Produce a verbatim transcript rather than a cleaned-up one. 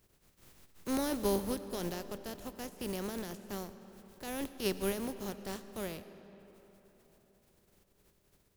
মই বহুত কন্দা কটা থকা চিনেমা নাচাওঁ কাৰণ সেইবোৰে মোক হতাশ কৰে।